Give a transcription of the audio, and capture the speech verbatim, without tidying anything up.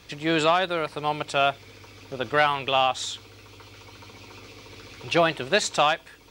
You should use either a thermometer with a ground glass joint of this type,